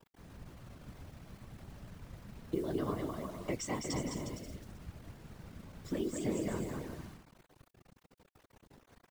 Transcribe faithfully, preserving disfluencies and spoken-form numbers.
Accepted. Please sit down.